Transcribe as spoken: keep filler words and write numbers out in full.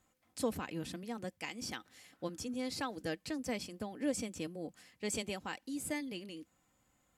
做法有什么样的感想？我们今天上午的正在行动热线节目，热线电话一三零零。